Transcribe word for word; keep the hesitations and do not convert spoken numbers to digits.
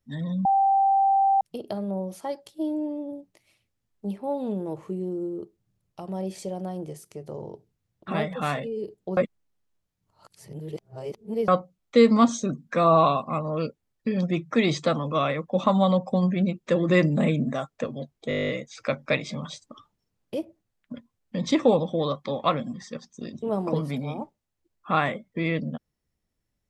うんえ、あの、最近、日本の冬、あまり知らないんですけど、毎はいはい。年、お、ぬれ、ね、やってますが、あの、うんびっくりしたのが、横浜のコンビニっておでんないんだって思って、がっかりしました。え、地方の方だとあるんですよ、普通に。今もコンビニ。ですか？はい。冬にな。